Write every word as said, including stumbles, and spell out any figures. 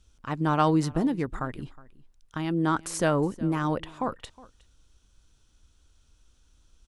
I've not always been of your party. I am not so now at heart.